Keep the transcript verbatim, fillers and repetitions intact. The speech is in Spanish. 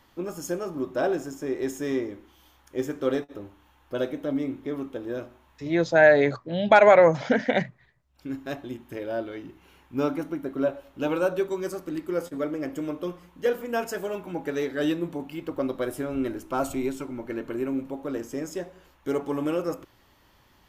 unas escenas brutales ese, ese, ese Toretto. ¿Para qué también? Qué brutalidad. Sí, o sea, es un bárbaro. Literal, oye. No, qué espectacular. La verdad, yo con esas películas igual me enganché un montón. Ya al final se fueron como que decayendo un poquito cuando aparecieron en el espacio y eso como que le perdieron un poco la esencia. Pero por lo menos las